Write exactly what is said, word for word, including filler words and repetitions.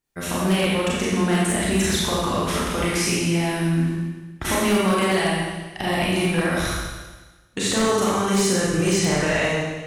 Van nee, wordt op dit moment echt niet gesproken over productie um, van nieuwe modellen uh, in Limburg. Dus stel dat de analisten mis hebben en